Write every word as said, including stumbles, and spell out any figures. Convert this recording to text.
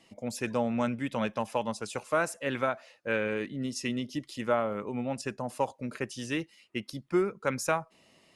concédant moins de buts, en étant fort dans sa surface. Elle va, euh, une, c'est une équipe qui va, euh, au moment de ses temps forts, concrétiser et qui peut, comme ça,